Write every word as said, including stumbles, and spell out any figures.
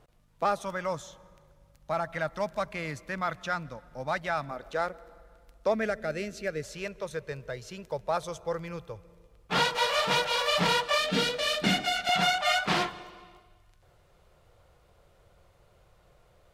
Paso veloz, para que la tropa que esté marchando o vaya a marchar tome la cadencia de ciento setenta y cinco pasos por minuto.